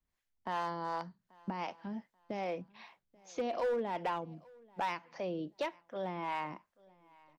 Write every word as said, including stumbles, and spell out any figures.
À, bạc hả? Đây, xê u là đồng, bạc thì chắc là